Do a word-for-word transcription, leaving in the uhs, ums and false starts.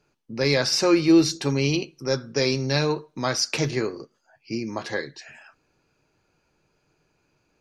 "They are so used to me that they know my schedule," he muttered.